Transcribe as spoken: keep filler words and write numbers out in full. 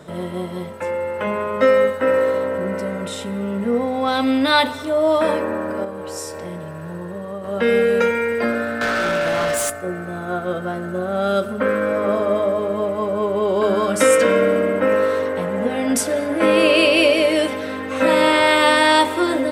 Don't you know I'm not your ghost anymore? That's the love I love most. I learned to live half alone.